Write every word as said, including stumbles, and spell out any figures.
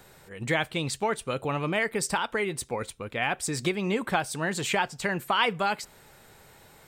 And DraftKings Sportsbook, one of America's top-rated sportsbook apps, is giving new customers a shot to turn five bucks